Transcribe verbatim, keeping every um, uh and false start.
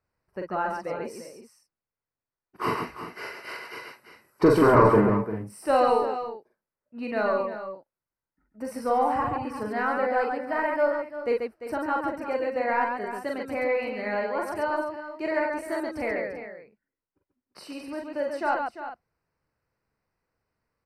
the glass vase. Just for helping. So, you know, this is all happening. So now they're like, we've got to go. They, they somehow put together, they're at the cemetery, and they're like, let's go get her at the cemetery. She's with the shop.